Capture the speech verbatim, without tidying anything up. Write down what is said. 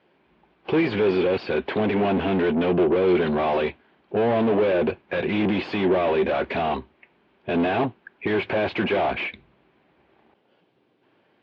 Please visit us at twenty-one hundred Noble Road in Raleigh or on the web at e b c raleigh dot com. And now, here's Pastor Josh.